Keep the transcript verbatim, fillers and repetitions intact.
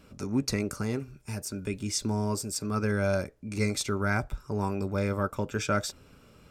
The Wu-Tang Clan had some Biggie Smalls and some other uh, gangster rap along the way of our culture shocks.